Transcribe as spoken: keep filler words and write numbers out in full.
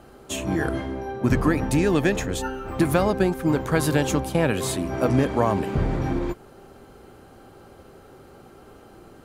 year, with a great deal of interest developing from the presidential candidacy of Mitt Romney.